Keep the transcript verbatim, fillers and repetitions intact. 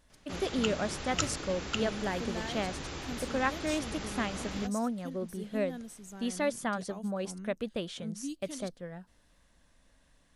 If the ear or stethoscope be applied to the chest, the characteristic signs of pneumonia will be heard. These are sounds of moist crepitations, et cetera.